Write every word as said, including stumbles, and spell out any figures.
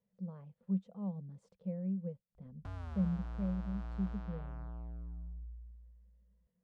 life which all must carry with them from the cradle to the grave.